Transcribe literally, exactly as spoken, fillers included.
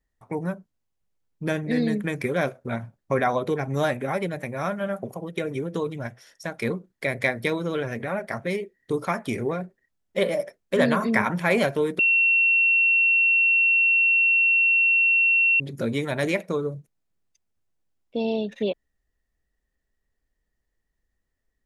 luôn á. Nên nên, nên Ừ. nên kiểu là là hồi đầu rồi tôi làm ngơ thằng đó, cho nên thằng đó nó, nó cũng không có chơi nhiều với tôi, nhưng mà sao kiểu càng càng chơi với tôi là thằng đó nó cảm thấy tôi khó chịu á. Ý, ý, ý là Ừ. nó Ừ. cảm thấy là tôi, tôi tự nhiên là nó ghét tôi luôn. Ok, hiểu.